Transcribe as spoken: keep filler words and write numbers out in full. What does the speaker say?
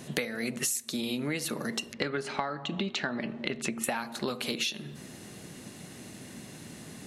buried the skiing resort, it was hard to determine its exact location.